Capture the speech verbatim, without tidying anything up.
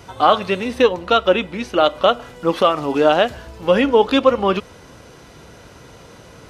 आगजनी से उनका करीब बीस लाख का नुकसान हो गया है। वहीं मौके पर मौजूद